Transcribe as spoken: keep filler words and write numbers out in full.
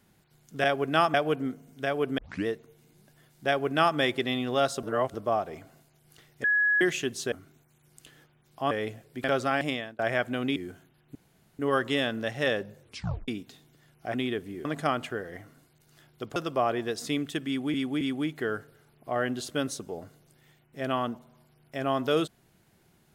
That would not that would that would make it that would not make it any less of the body. And here should say, on because I hand I have no need of you, nor again the head feet I have need of you. On the contrary, the parts of the body that seem to be wee, wee, weaker are indispensable, and on and on those